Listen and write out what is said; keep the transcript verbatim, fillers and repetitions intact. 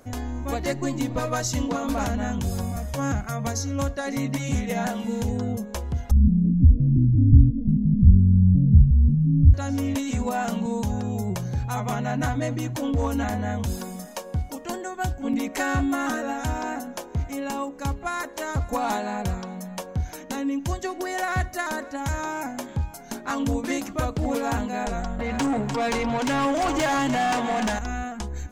Wate kwenjipa bashingwa mbanangu Mafa abashilota lidili yangu Tamili wangu Abana na mebi kungona nangu Utondo bakundi kamala Ila ukapata kwa lala Nani nkunjo gwila tata Angu viki pa kulangala Nedu pali mona ujana mona